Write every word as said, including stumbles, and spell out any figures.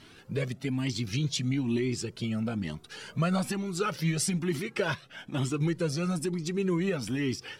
Deve ter mais de vinte mil leis aqui em andamento. Mas nós temos um desafio, é simplificar. Nós, muitas vezes nós temos que diminuir as leis.